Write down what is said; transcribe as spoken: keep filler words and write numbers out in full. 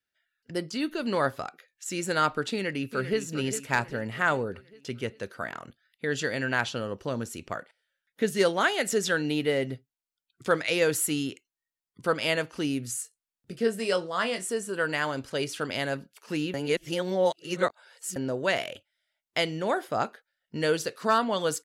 The Duke of Norfolk sees an opportunity for his niece, Catherine Howard, to get the crown. Here's your international diplomacy part. Because the alliances are needed from A O C, from Anne of Cleves, because the alliances that are now in place from Anne of Cleves is in the way. And Norfolk knows that Cromwell is